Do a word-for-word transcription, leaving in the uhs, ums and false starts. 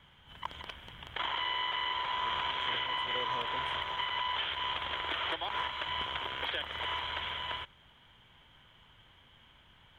Come on. Stand.